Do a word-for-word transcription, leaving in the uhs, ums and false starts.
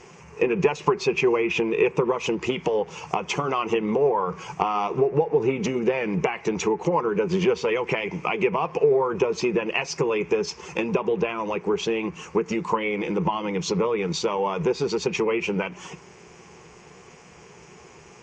in a desperate situation, if the Russian people uh, turn on him more, uh, what, what will he do then, backed into a corner? Does he just say, okay, I give up, or does he then escalate this and double down like we're seeing with Ukraine in the bombing of civilians? So uh, this is a situation that